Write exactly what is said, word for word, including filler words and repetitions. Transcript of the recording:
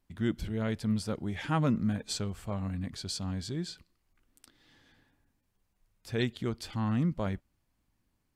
group three items that we haven't met so far in exercises. Take your time by